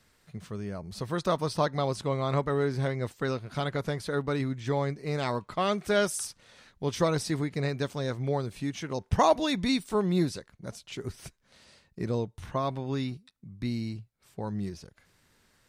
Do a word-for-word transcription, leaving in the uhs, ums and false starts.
Looking for the album. So first off, let's talk about what's going on. Hope everybody's having a Freilich Hanukkah. Thanks to everybody who joined in our contests. We'll try to see if we can definitely have more in the future. It'll probably be for music. That's the truth. It'll probably be for music.